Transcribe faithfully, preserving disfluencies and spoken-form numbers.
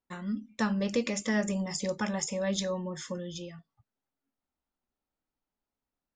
Per tant, també té aquesta designació per la seva geomorfologia.